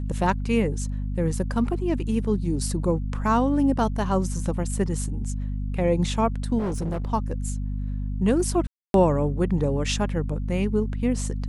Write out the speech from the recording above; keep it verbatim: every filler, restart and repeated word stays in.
The fact is, there is a company of evil youths who go prowling about the houses of our citizens, carrying sharp tools in their pockets. No sort of door or window or shutter but they will pierce it.